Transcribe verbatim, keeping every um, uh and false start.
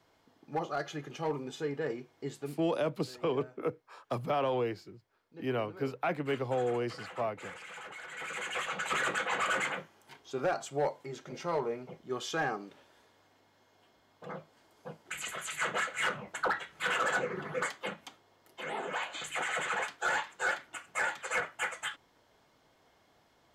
what's actually controlling the C D is the full episode the, uh, about Oasis. You know, because I could make a whole Oasis podcast. So that's what is controlling your sound.